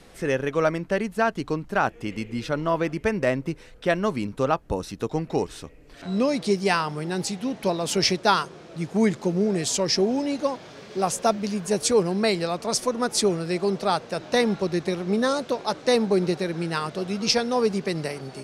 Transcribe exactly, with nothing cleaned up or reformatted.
essere regolamentarizzati i contratti di diciannove dipendenti che hanno vinto l'apposito concorso. Noi chiediamo innanzitutto alla società di cui il Comune è socio unico la stabilizzazione, o meglio la trasformazione dei contratti a tempo determinato a tempo indeterminato di diciannove dipendenti.